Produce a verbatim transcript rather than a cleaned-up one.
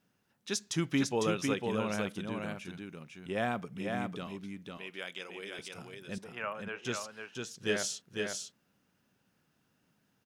Just two people that's like, you know what I have to do, don't you? do, don't you? Yeah, but maybe yeah, you but don't. Maybe you don't. Maybe I get away. Maybe I get away this time. You know, and there's just, you know, and there's just this, yeah, this. Yeah.